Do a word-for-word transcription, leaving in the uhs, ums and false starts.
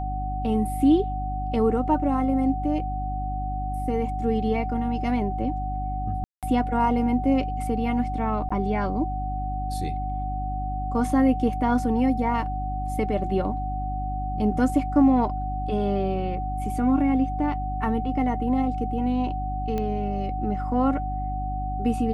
En sí, Europa probablemente se destruiría económicamente. Rusia probablemente sería nuestro aliado. Sí. Cosa de que Estados Unidos ya se perdió. Entonces, como eh, si somos realistas, América Latina es el que tiene eh, mejor visibilidad